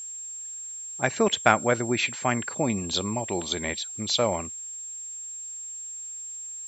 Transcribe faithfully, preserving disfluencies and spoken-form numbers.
I thought about whether we should find coins and models in it, and so on.